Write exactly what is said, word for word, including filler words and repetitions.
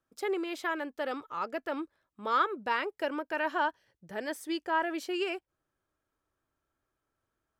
पञ्चनिमेषानन्तरम् आगतं मां ब्याङ्क् कर्मकरः धनस्वीकारविषये